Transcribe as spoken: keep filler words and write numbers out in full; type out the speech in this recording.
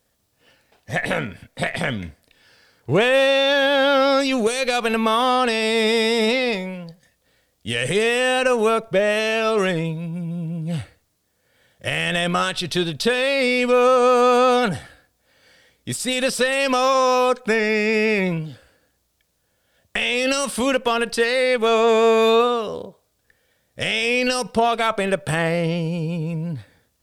Well, you wake up in the morning, you hear the work bell ring, and they march you to the table. You see the same old thing. Ain't no food up on the table, ain't no pork up in the pan.